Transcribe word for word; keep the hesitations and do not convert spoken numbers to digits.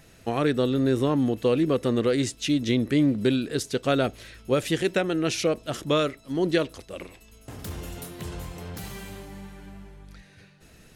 معارضة للنظام مطالبة الرئيس شي جين بينغ بالاستقالة. وفي ختام النشرة أخبار مونديال قطر.